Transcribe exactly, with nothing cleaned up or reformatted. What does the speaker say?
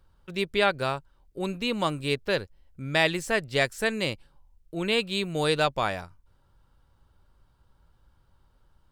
दी भ्यागा उं'दी मंगेतर मेलिसा जैक्सन ने उ'नें गी मोए दा पाया।